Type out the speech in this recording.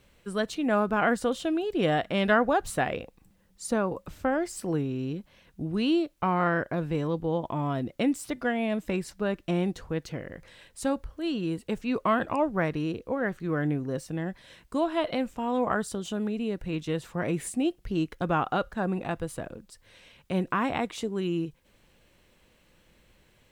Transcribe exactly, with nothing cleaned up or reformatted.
is let you know about our social media and our website. So firstly, we are available on Instagram, Facebook, and Twitter. So please, if you aren't already, or if you are a new listener, go ahead and follow our social media pages for a sneak peek about upcoming episodes. And I actually